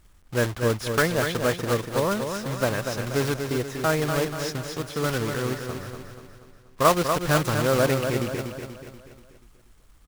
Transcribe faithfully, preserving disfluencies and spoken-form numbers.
Then towards spring, I should like to go to Florence and Venice and visit the Italian lakes and Switzerland in the early summer. But all this depends on your letting Katie go.